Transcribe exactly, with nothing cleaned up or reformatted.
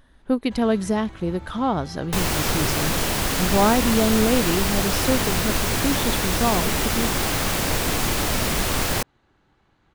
Who could tell exactly the cause of his refusal, and why the young lady had asserted her capricious resolve to be